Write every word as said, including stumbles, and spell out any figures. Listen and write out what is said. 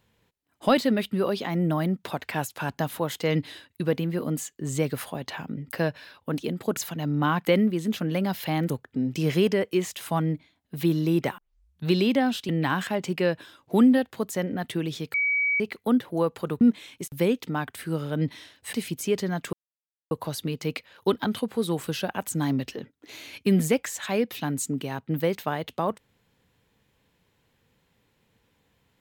Heute möchten wir euch einen neuen Podcast-Partner vorstellen, über den wir uns sehr gefreut haben. Ke und ihren Produkt von der Marke, denn wir sind schon länger Fans. Die Rede ist von Weleda. Weleda steht nachhaltige, hundert Prozent natürliche Kosmetik und hohe Produkte, ist Weltmarktführerin für zertifizierte Naturkosmetik und anthroposophische Arzneimittel. In sechs Heilpflanzengärten weltweit baut